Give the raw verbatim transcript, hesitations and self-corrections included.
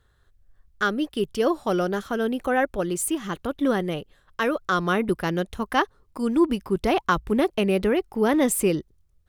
আমি কেতিয়াও সলনা সলনি কৰাৰ পলিচি হাতত লোৱা নাই আৰু আমাৰ দোকানত থকা কোনো বিক্ৰেতাই আপোনাক এনেদৰে কোৱা নাছিল।